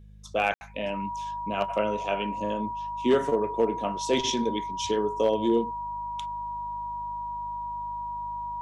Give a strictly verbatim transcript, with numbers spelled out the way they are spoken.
back, and now finally having him here for a recorded conversation that we can share with all of you.